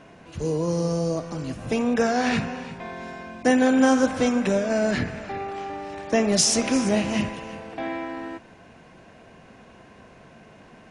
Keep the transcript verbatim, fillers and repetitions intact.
Pull on your finger, then another finger, then your cigarette.